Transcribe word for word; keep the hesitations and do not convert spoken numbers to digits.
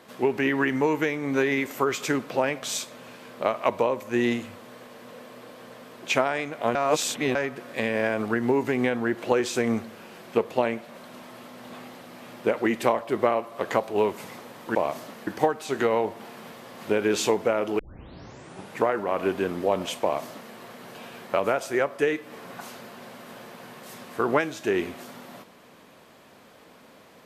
We'll be removing the first two planks uh, above the chine on the side and removing and replacing the plank that we talked about a couple of reports ago that is so badly dry rotted in one spot. Now that's the update for Wednesday.